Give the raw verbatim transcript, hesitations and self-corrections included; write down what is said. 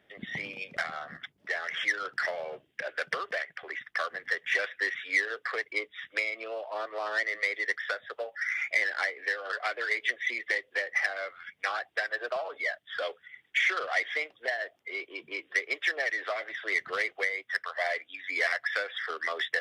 agency um, down here called uh, the Burbank Police Department that just this year put its manual online and made it accessible. And I, there are other agencies that, that have not done it at all yet. So, sure, I think that it, it, the Internet is obviously a great way to provide easy access for most